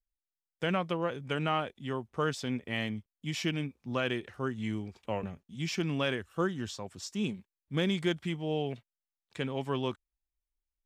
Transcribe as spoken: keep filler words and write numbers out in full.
they're not the right, they're not your person, and you shouldn't let it hurt you. Or no, you shouldn't let it hurt your self-esteem. Many good people can overlook